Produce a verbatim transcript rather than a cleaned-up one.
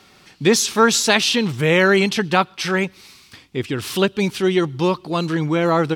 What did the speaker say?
This first session, very introductory. If you're flipping through your book, wondering where are the